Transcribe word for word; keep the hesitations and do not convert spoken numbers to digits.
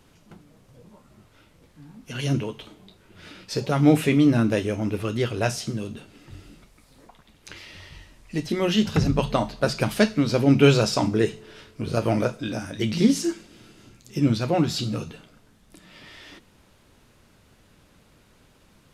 Et rien d'autre. C'est un mot féminin d'ailleurs, on devrait dire la synode. L'étymologie est très importante, parce qu'en fait, nous avons deux assemblées. Nous avons l'Église et nous avons le synode.